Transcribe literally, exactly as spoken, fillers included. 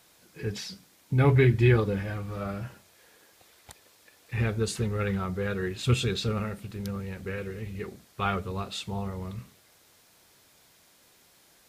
it's no big deal to have uh, have this thing running on battery, especially a seven hundred fifty milliamp battery. You can get by with a lot smaller one.